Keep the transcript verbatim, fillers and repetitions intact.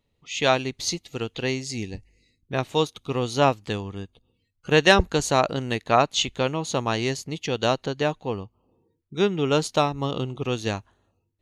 și a lipsit vreo trei zile. Mi-a fost grozav de urât. Credeam că s-a înnecat și că nu o să mai ies niciodată de acolo. Gândul ăsta mă îngrozea.